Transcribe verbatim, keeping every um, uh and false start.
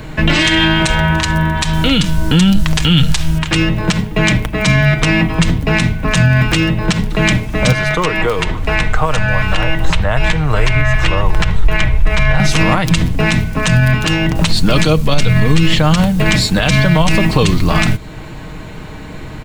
Mm, mm, mm. As the story goes, caught him one night snatching ladies' clothes. That's right. Snuck up by the moonshine and snatched him off a clothesline.